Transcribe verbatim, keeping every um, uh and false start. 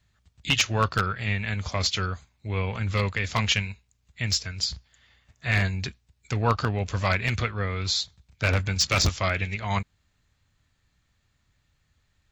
each worker in nCluster will invoke a function instance, and the worker will provide input rows that have been specified in the on